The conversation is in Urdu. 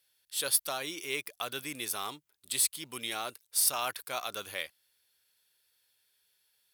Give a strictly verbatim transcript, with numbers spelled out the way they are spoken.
شصتائی ایک عددی نظام جس کی بنیاد ساٹھ کا عدد ہے۔